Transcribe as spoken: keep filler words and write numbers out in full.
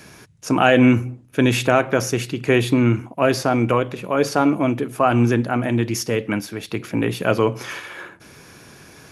Zum einen finde ich stark, dass sich die Kirchen äußern, deutlich äußern und vor allem sind am Ende die Statements wichtig, finde ich. Also